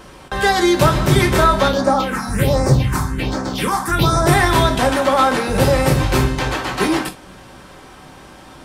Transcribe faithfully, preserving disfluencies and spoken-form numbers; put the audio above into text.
तेरी भक्ति का वरदान है, जो कमाए वो धनवान है।